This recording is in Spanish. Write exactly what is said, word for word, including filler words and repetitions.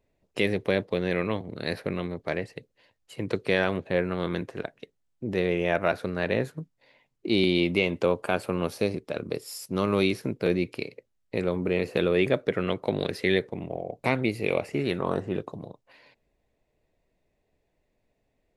qué se puede poner o no. Eso no me parece. Siento que la mujer normalmente la que debería razonar eso. Y de, en todo caso, no sé si tal vez no lo hizo, entonces di que el hombre se lo diga, pero no como decirle como cámbiese o así, sino decirle como